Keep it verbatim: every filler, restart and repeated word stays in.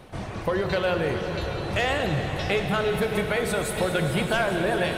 for ukulele, and eight hundred fifty pesos for the guitar lele.